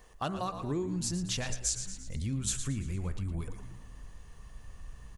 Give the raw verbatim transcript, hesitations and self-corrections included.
Unlock rooms and chests, and use freely what you will.